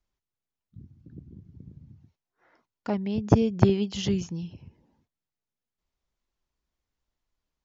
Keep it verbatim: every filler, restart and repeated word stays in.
комедия девять жизней